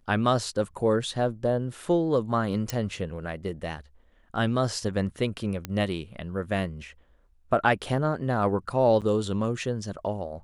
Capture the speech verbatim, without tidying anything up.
I must, of course, have been full of my intention when I did that. I must have been thinking of Nettie and revenge, but I cannot now recall those emotions at all.